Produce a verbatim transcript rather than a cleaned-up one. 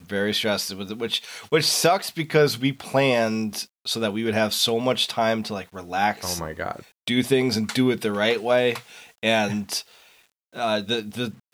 Very stressed with it, which which sucks because we planned so that we would have so much time to like relax. Oh my god. Do things and do it the right way. And uh, the the